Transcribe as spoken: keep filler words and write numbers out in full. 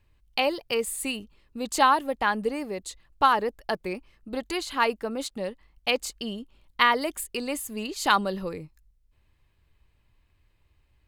L S C ਵਿਚਾਰ ਵਟਾਂਦਰੇ ਵਿੱਚ ਭਾਰਤ ਅਤੇ ਬ੍ਰਿਟਿਸ਼ ਹਾਈ ਕਮਿਸ਼ਨਰ ਐੱਚ ਈ ਐਲੈਕਸ ਏਲਿਸ ਵੀ ਸ਼ਾਮਲ ਹੋਏ।